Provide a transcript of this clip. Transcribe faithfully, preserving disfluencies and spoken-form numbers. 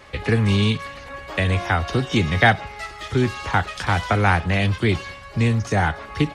เรื่องนี้แต่ในข่าวธุรกิจนะครับพืชผักขาดตลาดในอังกฤษเนื่องจากพิษ